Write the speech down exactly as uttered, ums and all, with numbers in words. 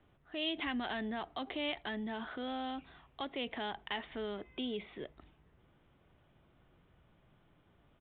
He time and OK and her object F this.